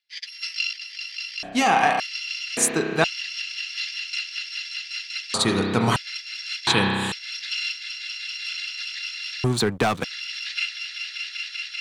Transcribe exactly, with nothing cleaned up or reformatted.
Yeah, it's the, that to the, the market moves are doubling.